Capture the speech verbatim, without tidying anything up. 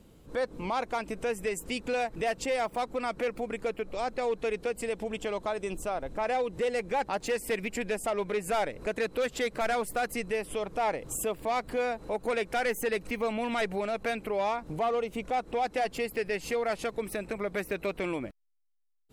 pe mari cantități de sticlă, de aceea fac un apel public către toate autoritățile publice locale din țară, care au delegat acest serviciu de salubrizare, către toți cei care au stații de sortare, să facă o colectare selectivă mult mai bună pentru a valorifica toate aceste deșeuri așa cum se întâmplă peste tot în lume.